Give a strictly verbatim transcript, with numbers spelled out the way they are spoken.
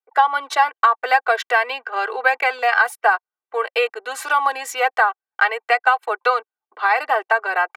एका मनशान आपल्या कश्टांनी घर उबें केल्लें आसता पूण एक दुसरो मनीस येता आनी तेका फटोवन भायर घालता घरांतल्यान.